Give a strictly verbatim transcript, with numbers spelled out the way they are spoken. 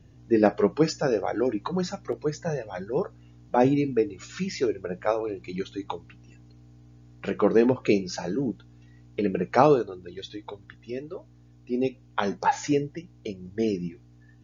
de la propuesta de valor y cómo esa propuesta de valor va a ir en beneficio del mercado en el que yo estoy compitiendo. Recordemos que en salud, el mercado en donde yo estoy compitiendo tiene al paciente en medio.